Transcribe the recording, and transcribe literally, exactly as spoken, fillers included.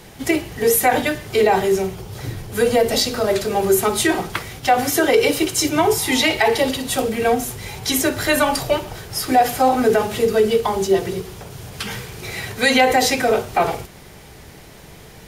Le sérieux et la raison. Veuillez attacher correctement vos ceintures, car vous serez effectivement sujet à quelques turbulences qui se présenteront sous la forme d'un plaidoyer endiablé. Veuillez attacher correctement... Pardon.